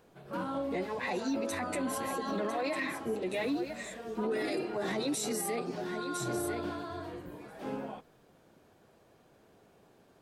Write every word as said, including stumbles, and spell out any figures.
يعني هو حقيقي بيتحكم في اللي رايح واللي جاي وهيمشي ازاي هيمشي ازاي